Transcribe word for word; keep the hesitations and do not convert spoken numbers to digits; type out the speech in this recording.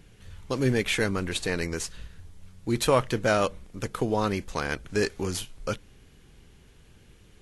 Let me make sure I'm understanding this. We talked about the Kewaunee plant that was a